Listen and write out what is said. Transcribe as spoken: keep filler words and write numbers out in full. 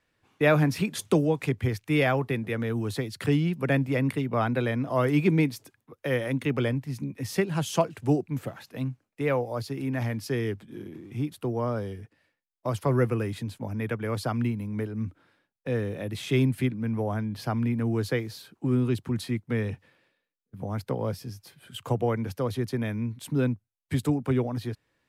Det er jo hans helt store kæphest, det er jo den der med U S A's krige, hvordan de angriber andre lande, og ikke mindst øh, angriber lande, de selv har solgt våben først, ikke? Det er jo også en af hans øh, helt store, øh, også fra Revelations, hvor han netop laver sammenligning mellem, øh, er det Shane-filmen, hvor han sammenligner U S A's udenrigspolitik med, hvor han står og cowboyen, der står og siger til en anden, smider en pistol på jorden og siger,